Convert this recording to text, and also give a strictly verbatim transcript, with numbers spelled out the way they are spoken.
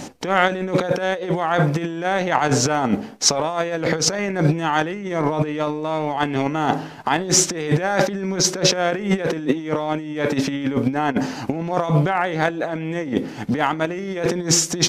تعلن كتائب عبد الله عزام سرايا الحسين بن علي رضي الله عنهما عن استهداف المستشارية الإيرانية في لبنان ومربعها الأمني بعملية استشهاد